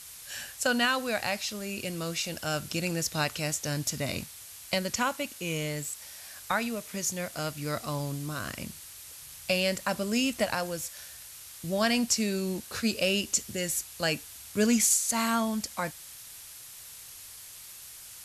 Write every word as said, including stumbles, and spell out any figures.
So now we're actually in motion of getting this podcast done today. And the topic is, are you a prisoner of your own mind? And I believe that I was wanting to create this like really sound, art